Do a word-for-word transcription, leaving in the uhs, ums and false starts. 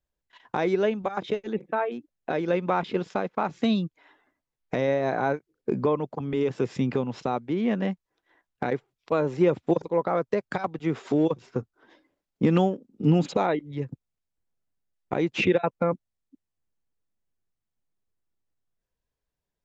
Aí lá embaixo ele sai, aí lá embaixo ele sai e fala assim, é, a- igual no começo, assim, que eu não sabia, né? Aí fazia força, colocava até cabo de força e não, não saía. Aí tirar a tampa,